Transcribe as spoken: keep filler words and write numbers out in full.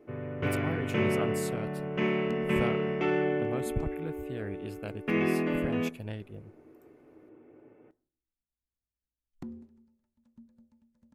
Its origin is uncertain, though the most popular theory is that it is French-Canadian.